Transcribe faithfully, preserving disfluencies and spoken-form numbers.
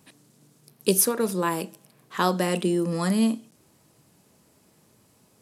It's sort of like, how bad do you want it?